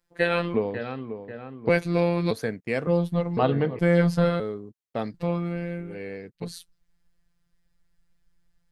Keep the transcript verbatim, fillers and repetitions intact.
que eran los, pues lo- los entierros normalmente, o sea, tanto de, de, pues